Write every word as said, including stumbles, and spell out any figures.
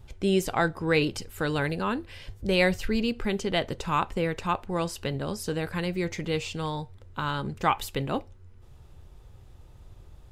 These are great for learning on. They are three D printed at the top. They are top whirl spindles, so they're kind of your traditional um, drop spindle.